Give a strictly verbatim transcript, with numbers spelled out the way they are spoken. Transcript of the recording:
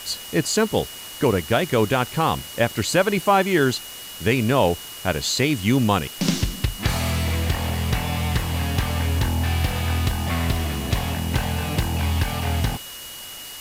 It's simple. Go to geico dot com. After seventy-five years, they know how to save you money.